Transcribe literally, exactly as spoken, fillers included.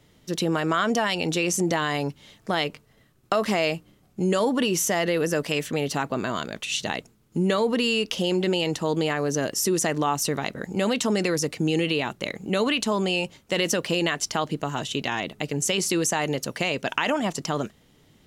Between my mom dying and Jason dying, like, okay, nobody said it was okay for me to talk about my mom after she died. Nobody came to me and told me I was a suicide loss survivor. Nobody told me there was a community out there. Nobody told me that it's okay not to tell people how she died. I can say suicide and it's okay, but I don't have to tell them.